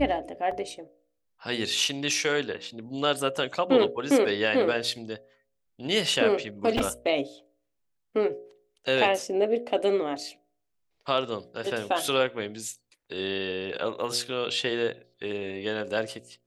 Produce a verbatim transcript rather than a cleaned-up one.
herhalde kardeşim. Hayır şimdi şöyle. Şimdi bunlar zaten kablolu Hı, polis hı, bey. Yani hı, ben şimdi niye şey hı. yapayım burada? Polis bey. Hı. Evet. Karşında bir kadın var. Pardon efendim Lütfen. kusura bakmayın biz eee al- alışkın o şeyle eee, genelde erkek